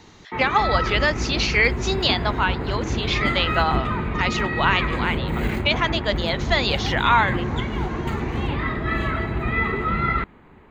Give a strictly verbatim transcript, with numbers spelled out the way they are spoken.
然后我觉得其实今年的话，尤其是那个还是我爱你我爱你嘛，因为它那个年份也是二零。